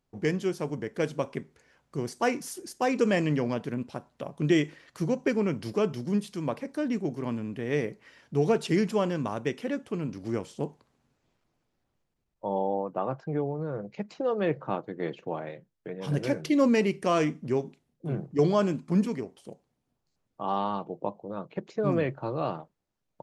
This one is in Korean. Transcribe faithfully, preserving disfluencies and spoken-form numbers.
어벤져스하고 몇 가지밖에 그 스파이, 스파이더맨 영화들은 봤다. 근데 그것 빼고는 누가 누군지도 막 헷갈리고 그러는데 너가 제일 좋아하는 마블 캐릭터는 누구였어? 어, 나 같은 경우는 캡틴 아메리카 되게 좋아해. 아, 나 왜냐면은, 캡틴 아메리카 여, 그 음, 영화는 본 적이 없어. 아, 못 봤구나. 캡틴 음, 아메리카가